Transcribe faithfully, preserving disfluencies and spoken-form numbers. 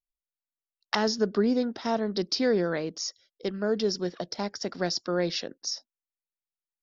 As the breathing pattern deteriorates, it merges with ataxic respirations.